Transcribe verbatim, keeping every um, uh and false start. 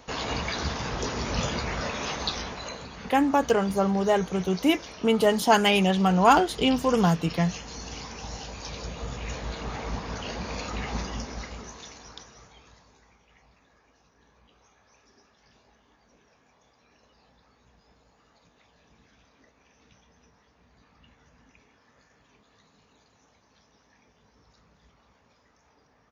Aplicant patrons del model prototip mitjançant eines manuals i informàtiques.